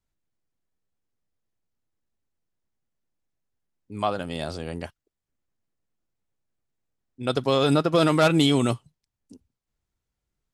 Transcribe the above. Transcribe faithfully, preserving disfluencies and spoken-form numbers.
Madre mía, sí, venga. No te puedo, no te puedo nombrar ni uno.